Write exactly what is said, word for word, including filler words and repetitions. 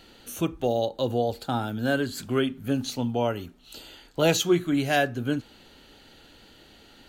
football of all time, and that is the great Vince Lombardi. Last week we had the Vince